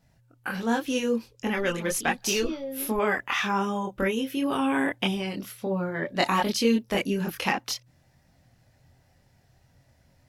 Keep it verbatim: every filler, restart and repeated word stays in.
I love you and I really respect you for how brave you are and for the attitude that you have kept.